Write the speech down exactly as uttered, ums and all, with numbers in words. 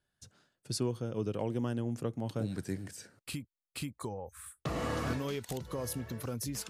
versuchen oder allgemeine Umfrage machen. Unbedingt. Kick, Kick-Off. Ein neuer Podcast mit dem Francisco.